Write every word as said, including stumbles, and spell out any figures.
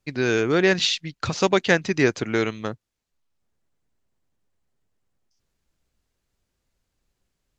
Böyle yani ş- bir kasaba kenti diye hatırlıyorum ben.